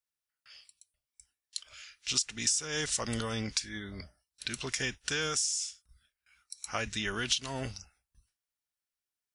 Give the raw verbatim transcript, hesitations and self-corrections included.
Just to be safe, I'm going to duplicate this, hide the original,